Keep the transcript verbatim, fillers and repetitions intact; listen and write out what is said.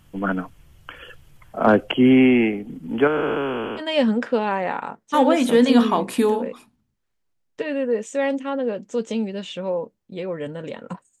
humano. Aquí yo 那也很可爱呀、啊，啊，我也觉得那个好 Q。对对对，虽然他那个做金鱼的时候也有人的脸了。